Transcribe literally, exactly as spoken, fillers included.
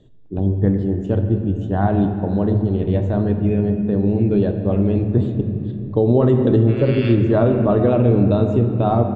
la inteligencia artificial y cómo la ingeniería se ha metido en este mundo y actualmente cómo la inteligencia artificial, valga la redundancia, está